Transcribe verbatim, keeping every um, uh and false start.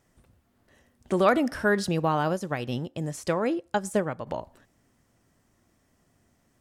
The Lord encouraged me while I was writing in the story of Zerubbabel.